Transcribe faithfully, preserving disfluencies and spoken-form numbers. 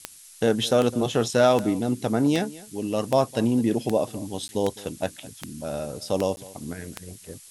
آه، بيشتغل اتناشر ساعة وبينام تمانية، والأربعة التانيين بيروحوا بقى في المواصلات، في الأكل، في الصلاة، في الحمام، أيا كان.